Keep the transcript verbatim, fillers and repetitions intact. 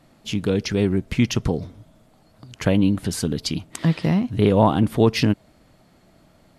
You go to a reputable training facility. Okay. There are unfortunately